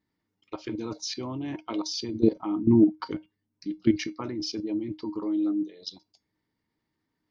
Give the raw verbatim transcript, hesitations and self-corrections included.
La federazione ha la sede a Nuuk, il principale insediamento groenlandese.